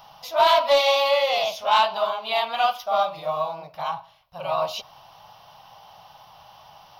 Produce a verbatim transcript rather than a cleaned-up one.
Szła, wyszła do mnie mroczkowionka, prosi.